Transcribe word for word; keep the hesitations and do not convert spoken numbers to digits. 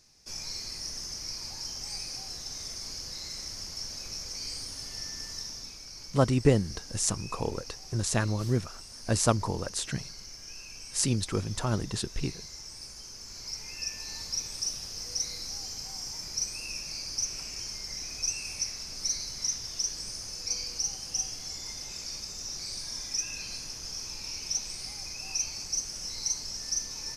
Bloody Bend, as some call it, in the San Juan River, as some call that stream, seems to have entirely disappeared.